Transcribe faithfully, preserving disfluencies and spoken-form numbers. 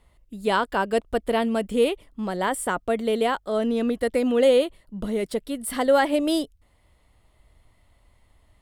या कागदपत्रांमध्ये मला सापडलेल्या अनियमिततेमुळे भयचकित झालो आहे मी.